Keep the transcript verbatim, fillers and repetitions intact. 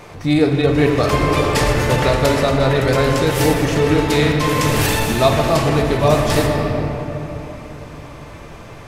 की अगली अपडेट पर जानकारी सामने आ रही है। बहराइच से दो किशोरियों के लापता होने के बाद